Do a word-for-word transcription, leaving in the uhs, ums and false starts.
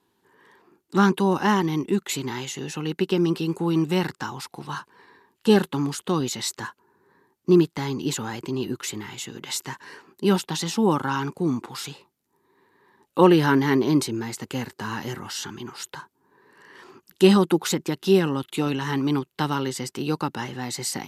Vaan tuo äänen yksinäisyys oli pikemminkin kuin vertauskuva, kertomus toisesta, nimittäin isoäitini yksinäisyydestä, josta se suoraan kumpusi. Olihan hän ensimmäistä kertaa erossa minusta. Kehotukset ja kiellot, joilla hän minut tavallisesti jokapäiväisessä